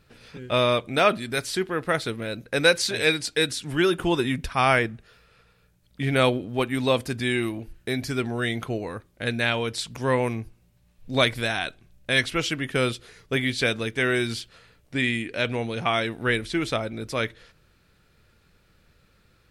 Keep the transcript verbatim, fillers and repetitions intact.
Uh, no, dude, that's super impressive, man. And that's and it's it's really cool that you tied, you know, what you love to do into the Marine Corps, and now it's grown like that. And especially because, like you said, like there is the abnormally high rate of suicide, and it's like